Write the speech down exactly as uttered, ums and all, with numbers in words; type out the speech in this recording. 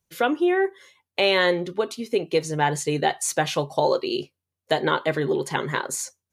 from here? And what do you think gives Nevada City that special quality that not every little town has?